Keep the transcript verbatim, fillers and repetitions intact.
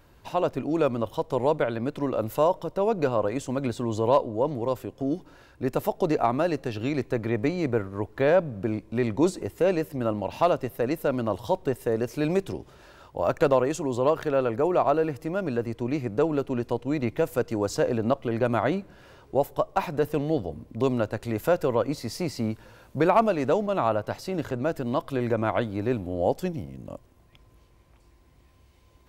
الحالة الأولى من الخط الرابع لمترو الأنفاق توجه رئيس مجلس الوزراء ومرافقوه لتفقد أعمال التشغيل التجريبي بالركاب للجزء الثالث من المرحلة الثالثة من الخط الثالث للمترو. وأكد رئيس الوزراء خلال الجولة على الاهتمام الذي توليه الدولة لتطوير كافة وسائل النقل الجماعي وفق أحدث النظم ضمن تكليفات الرئيس السيسي بالعمل دوما على تحسين خدمات النقل الجماعي للمواطنين.